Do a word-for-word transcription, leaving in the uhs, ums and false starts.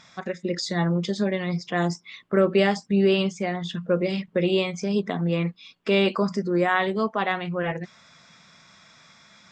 a reflexionar mucho sobre nuestras propias vivencias, nuestras propias experiencias y también que constituye algo para mejorar